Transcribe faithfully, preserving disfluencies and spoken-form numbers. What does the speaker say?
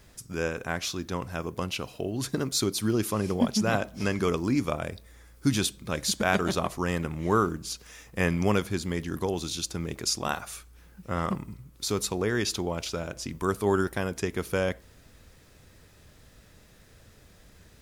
that actually don't have a bunch of holes in them. So it's really funny to watch that. And then go to Levi, who just like spatters off random words. And one of his major goals is just to make us laugh. Um, so it's hilarious to watch that, see birth order kind of take effect.